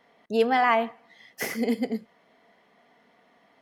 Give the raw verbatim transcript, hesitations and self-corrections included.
ยิ้มอะไร